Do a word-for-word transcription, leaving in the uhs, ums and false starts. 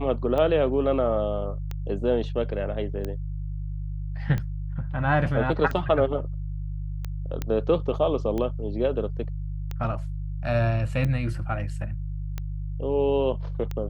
ما تقولها لي اقول انا ازاي مش فاكر يعني حاجه زي دي. انا عارف انا الفكره صح، عارف. انا تهت خالص والله، مش قادر افتكر. خلاص. آه سيدنا يوسف عليه السلام. اوه